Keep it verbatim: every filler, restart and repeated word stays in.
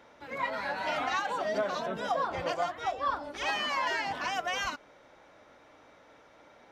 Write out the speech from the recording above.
剪刀石头布，剪刀石头布，耶！还有没有？